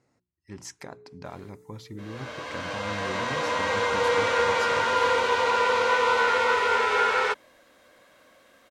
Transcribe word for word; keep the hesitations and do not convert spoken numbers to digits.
El scat da la posibilidad de cantar melodías y ritmos improvisados.